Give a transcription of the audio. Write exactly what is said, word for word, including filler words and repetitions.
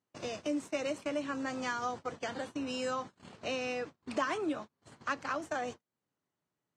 eh, en seres que les han dañado, porque han recibido eh, daño a causa de